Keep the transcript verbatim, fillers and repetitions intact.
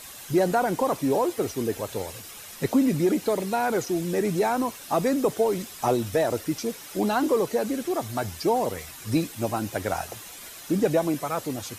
di andare ancora più oltre sull'equatore e quindi di ritornare su un meridiano avendo poi al vertice un angolo che è addirittura maggiore di novanta gradi. Quindi abbiamo imparato una seconda